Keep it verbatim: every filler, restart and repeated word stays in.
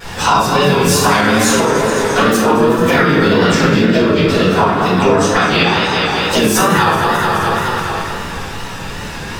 Positive, inspiring story, but it's one with very little attributability to the product endorsed by the ad, and somehow